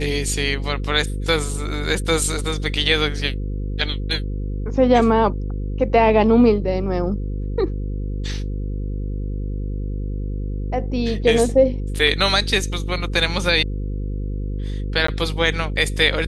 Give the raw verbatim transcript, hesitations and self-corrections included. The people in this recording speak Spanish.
Sí, sí, por, por estas, estas, estas pequeñas acciones. Se llama que te hagan humilde de nuevo. A ti, yo no sé. Este, no manches, pues bueno, tenemos ahí. Pero pues bueno, este, ahorita